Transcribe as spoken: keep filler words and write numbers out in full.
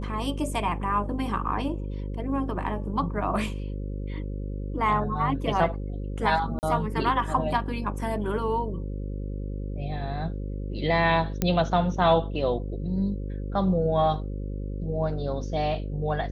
thấy cái xe đạp đâu, cái mới hỏi, cái lúc đó tôi bảo là tôi mất rồi. La quá Cái trời, xong là xong xong rồi sau đó bị là không cho tôi đi học thêm nữa luôn. thế hả? Bị la nhưng mà xong sau kiểu cũng có mua mua nhiều xe mua lại